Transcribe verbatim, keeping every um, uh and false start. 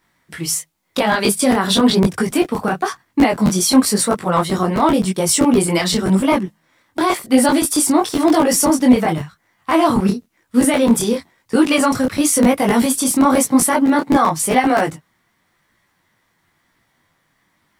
Plus. Car investir l'argent que j'ai mis de côté, pourquoi pas? Mais à condition que ce soit pour l'environnement, l'éducation ou les énergies renouvelables. Bref, des investissements qui vont dans le sens de mes valeurs. Alors oui, vous allez me dire, toutes les entreprises se mettent à l'investissement responsable maintenant, c'est la mode.